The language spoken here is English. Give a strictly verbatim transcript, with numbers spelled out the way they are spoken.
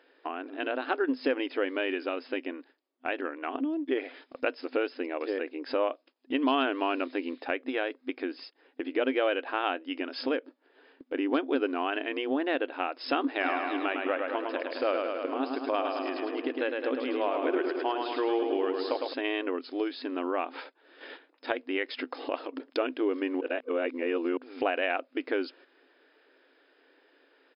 And at one hundred seventy-three metres, I was thinking eight or a nine on. Yeah. That's the first thing I was yeah. thinking. So in my own mind, I'm thinking take the eight because if you got to go at it hard, you're going to slip. But he went with a nine and he went at it hard. Somehow yeah, he made, made great, great contact. contact. So the masterclass is when you get that dodgy lie, whether it's pine straw or it's soft sand or it's loose in the rough, take the extra club. Don't do a min with that flat out because